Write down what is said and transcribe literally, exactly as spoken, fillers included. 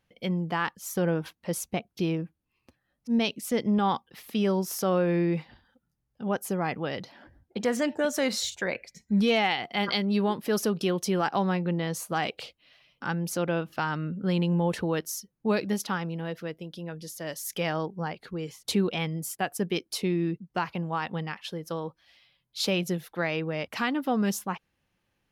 in that sort of perspective makes it not feel so, what's the right word? It doesn't feel so strict. Yeah, and, and you won't feel so guilty like, oh my goodness, like I'm sort of um, leaning more towards work this time. You know, if we're thinking of just a scale like with two ends, that's a bit too black and white when actually it's all shades of grey, where kind of almost like